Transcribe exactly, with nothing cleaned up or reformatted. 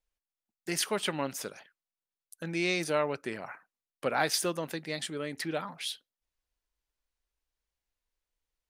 they scored some runs today. And the A's are what they are. But I still don't think the Yanks should be laying two dollars.